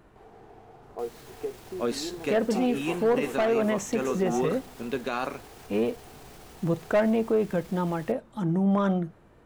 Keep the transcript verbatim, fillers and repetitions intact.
Kjer પછી four five અને six જે છે એ ભૂતકાળની કોઈ ઘટના માટે અનુમાન